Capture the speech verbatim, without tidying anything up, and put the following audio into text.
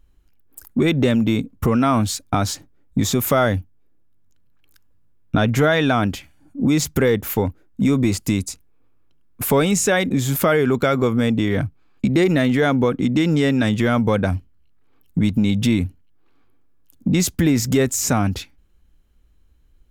wey dem dey pronounce as Yusufari, na dry land wey spread for Yobe State. For inside Yusufari local government area, e dey Nigerian but e dey near Nigerian border with Niger. This place get sand.